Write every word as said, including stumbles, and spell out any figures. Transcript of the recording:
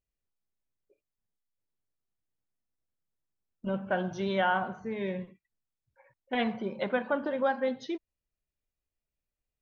Nostalgia, sì. Senti, e per quanto riguarda il cibo?